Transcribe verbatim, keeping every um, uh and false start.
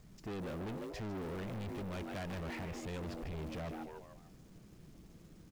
Did a link to or anything like that never had a sales page up?